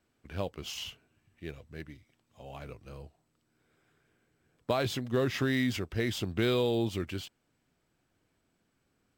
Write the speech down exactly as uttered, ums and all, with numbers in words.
would help us, you know, maybe, oh, I don't know, buy some groceries or pay some bills or just